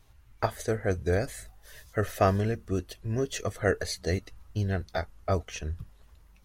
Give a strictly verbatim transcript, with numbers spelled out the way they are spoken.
After her death, her family put much of her estate in an auction.